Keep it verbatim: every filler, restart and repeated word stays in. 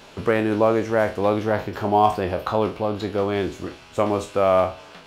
A brand new luggage rack. The luggage rack can come off. They have colored plugs that go in. It's, it's almost uh,